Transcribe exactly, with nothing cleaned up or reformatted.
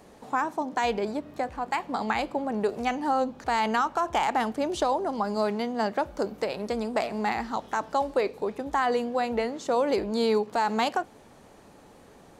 Khóa vân tay để giúp cho thao tác mở máy của mình được nhanh hơn. Và nó có cả bàn phím số nữa mọi người, nên là rất thuận tiện cho những bạn mà học tập công việc của chúng ta liên quan đến số liệu nhiều. Và máy có